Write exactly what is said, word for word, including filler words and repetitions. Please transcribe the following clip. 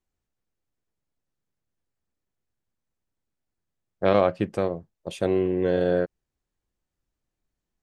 اه اكيد طبعا عشان